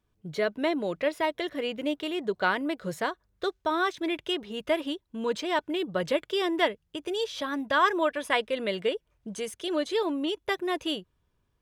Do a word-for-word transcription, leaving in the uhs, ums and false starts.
जब मैं मोटरसाइकिल खरीदने के लिए दुकान में घुसा तो पाँच मिनट के भीतर ही मुझे अपने बजट के अंदर इतनी शानदार मोटरसाइकिल मिल गई जिसकी मुझे उम्मीद तक न थी।